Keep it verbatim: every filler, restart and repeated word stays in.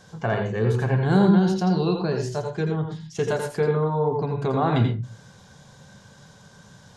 atrás. Daí os caras, não, não, você tá louco, você tá ficando, você tá ficando, como que é o nome?